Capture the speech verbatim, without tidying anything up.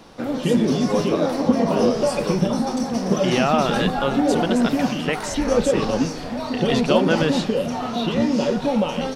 Ja, also zumindest an komplexen Erzählungen. Ich glaube nämlich...